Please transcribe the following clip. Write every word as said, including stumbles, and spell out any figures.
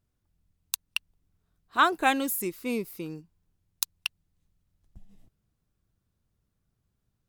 Hankra no si mfimfini.